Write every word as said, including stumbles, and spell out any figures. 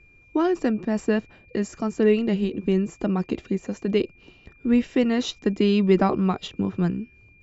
While it's impressive is considering the headwinds the market faces today. We finished the day without much movement.